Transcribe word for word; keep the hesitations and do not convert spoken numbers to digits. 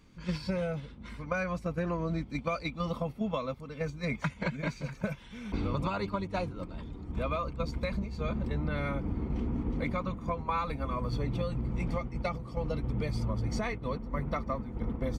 Dus uh, voor mij was dat helemaal niet, ik, wou, ik wilde gewoon voetballen, voor de rest niks. Dus, wat waren je kwaliteiten dan eigenlijk? Jawel, ik was technisch hoor. En uh, ik had ook gewoon maling aan alles, weet je wel. Ik, ik, ik dacht ook gewoon dat ik de beste was. Ik zei het nooit, maar ik dacht altijd ik ben de beste.